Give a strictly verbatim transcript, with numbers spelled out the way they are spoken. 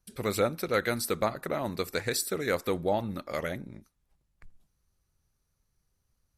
It is presented against the background of the history of the One Ring.